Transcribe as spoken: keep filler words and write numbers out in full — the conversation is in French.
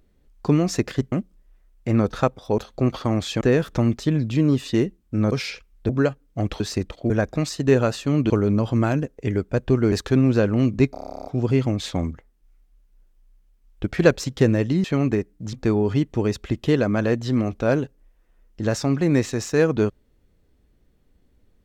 Comment s'écrit-on et notre approche, notre compréhension tente-t-il d'unifier notre approche double entre ces troubles, la considération de le normal et le pathologique, est-ce que nous allons découvrir ensemble. Depuis la psychanalyse des théories pour expliquer la maladie mentale, il a semblé nécessaire de